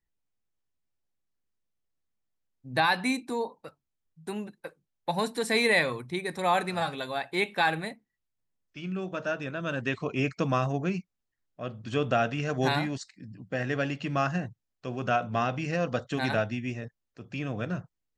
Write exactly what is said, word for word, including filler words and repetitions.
दादी तो तुम पहुंच तो सही रहे हो, ठीक है, थोड़ा और हाँ, दिमाग लगवा एक कार में। तीन लोग बता दिया ना मैंने, देखो एक तो माँ हो गई, और जो दादी है वो भी हाँ। उस पहले वाली की माँ है, तो वो दा, माँ भी है और बच्चों की हाँ। दादी भी है, तो तीन हो गए ना।